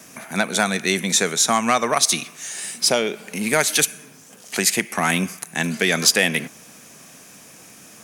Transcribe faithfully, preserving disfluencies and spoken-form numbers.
and that was only the evening service, so I'm rather rusty. So you guys just please keep praying and be understanding.